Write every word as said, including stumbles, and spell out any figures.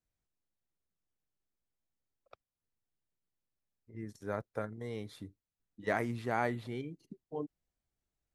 Exatamente. E aí já a gente,